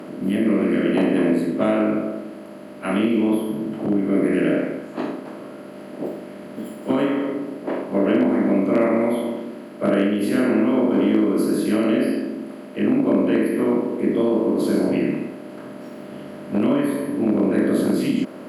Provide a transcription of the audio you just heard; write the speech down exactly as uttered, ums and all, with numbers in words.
miembros del gabinete municipal, amigos, público en general. Hoy volvemos a encontrarnos para iniciar un nuevo periodo de sesiones en un contexto que todos conocemos bien. No es un contexto sencillo.